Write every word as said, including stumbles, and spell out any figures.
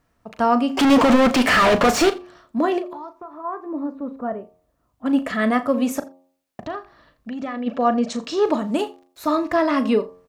हप्ताअघि किनेको रोटी खाएपछि मैले असहज महसुस गरेँ अनि खानाको विषयबाट बिरामी पर्नेछु कि भन्ने शङ्का लाग्यो।